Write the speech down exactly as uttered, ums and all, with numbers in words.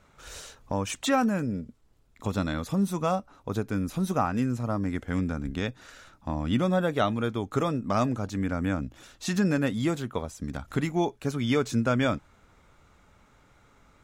어, 쉽지 않은 거잖아요. 선수가 어쨌든 선수가 아닌 사람에게 배운다는 게 어, 이런 활약이 아무래도 그런 마음가짐이라면 시즌 내내 이어질 것 같습니다. 그리고 계속 이어진다면